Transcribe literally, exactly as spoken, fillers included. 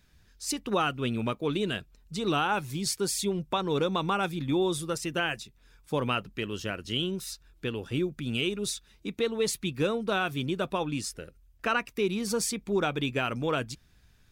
Situado em uma colina, de lá avista-se um panorama maravilhoso da cidade, formado pelos jardins, pelo rio Pinheiros e pelo espigão da Avenida Paulista. Caracteriza-se por abrigar moradias